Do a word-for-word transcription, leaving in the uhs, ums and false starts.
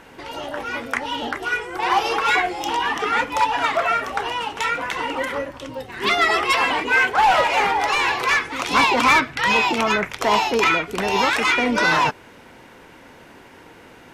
Might be hard looking on the bare feet, look, you know, there's lots of stones on it.